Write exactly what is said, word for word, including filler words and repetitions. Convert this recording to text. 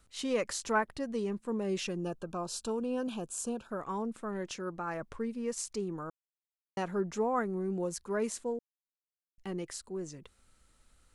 She extracted the information that the Bostonian had sent her own furniture by a previous steamer, that her drawing room was graceful and exquisite.